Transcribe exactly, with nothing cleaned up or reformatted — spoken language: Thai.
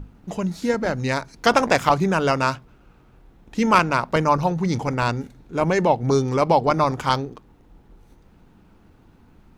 คนเหี้ยแบบเนี้ยก็ตั้งแต่คราวที่นั้นแล้วนะที่มันอะไปนอนห้องผู้หญิงคนนั้นแล้วไม่บอกมึงแล้วบอกว่านอนค้าง